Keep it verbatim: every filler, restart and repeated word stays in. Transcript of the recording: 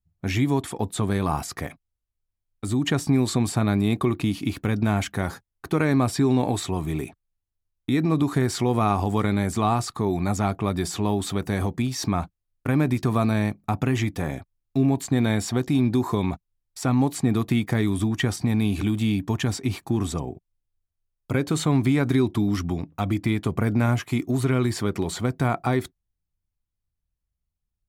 Život v otcovej láske. Zúčastnil som sa na niekoľkých ich prednáškach, ktoré ma silno oslovili. Jednoduché slová hovorené s láskou na základe slov Svätého písma, premeditované a prežité, umocnené Svätým Duchom, sa mocne dotýkajú zúčastnených ľudí počas ich kurzov. Preto som vyjadril túžbu, aby tieto prednášky uzreli svetlo sveta aj v